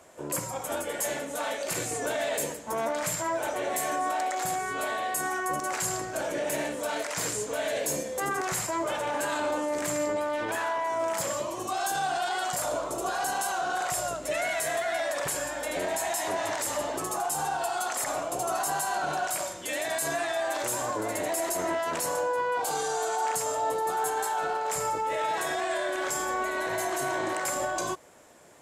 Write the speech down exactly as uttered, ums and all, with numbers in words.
Clap your hands like this way. Clap your hands like this way. Clap your hands like this way. Right now. Oh, whoa, oh, whoa, yeah, yeah. Oh, whoa, oh, whoa, yeah, yeah.